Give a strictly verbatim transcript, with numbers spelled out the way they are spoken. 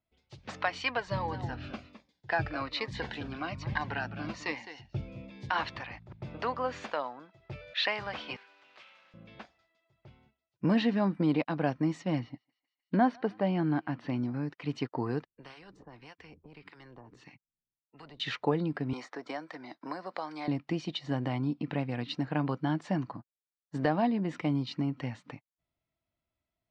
Спасибо за отзыв. Как научиться принимать обратную связь. Авторы: Дуглас Стоун, Шейла Хит. Мы живем в мире обратной связи. Нас постоянно оценивают, критикуют, дают советы и рекомендации. Будучи школьниками и студентами, мы выполняли тысячи заданий и проверочных работ на оценку, сдавали бесконечные тесты.